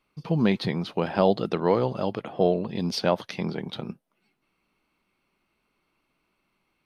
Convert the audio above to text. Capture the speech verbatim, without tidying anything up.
Municipal meetings were held at the Royal Albert Hall in South Kensington.